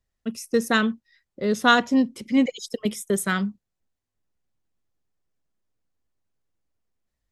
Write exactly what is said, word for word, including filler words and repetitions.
yapmak istesem, e, saatin tipini değiştirmek istesem.